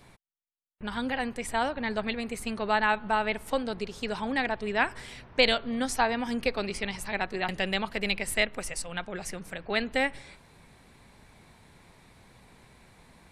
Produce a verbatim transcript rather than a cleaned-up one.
Nos han garantizado que en el dos mil veinticinco van a, va a haber fondos dirigidos a una gratuidad, pero no sabemos en qué condiciones esa gratuidad. Entendemos que tiene que ser, pues eso, una población frecuente.